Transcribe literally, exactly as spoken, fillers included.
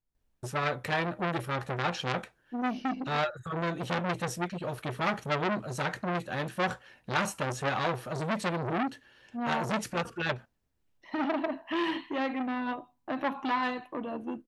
Das war kein ungefragter Ratschlag, äh, sondern ich habe mich das wirklich oft gefragt, warum sagt man nicht einfach, lass das, hör auf. Also wie zu einem Hund, äh, Ja. Sitzplatz, bleib. Ja, genau. Einfach bleib oder sitz.